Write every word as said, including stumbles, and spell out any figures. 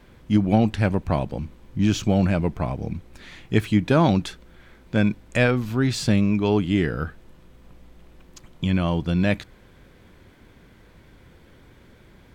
you won't have a problem. You just won't have a problem. If you don't, then every single year, you know, the next